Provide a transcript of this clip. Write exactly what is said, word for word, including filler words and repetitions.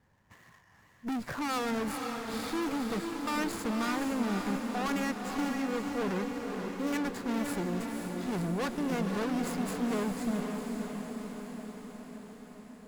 Because she is the first Somali-American on-air T V reporter in the Twin Cities. She is working at W C C O T V.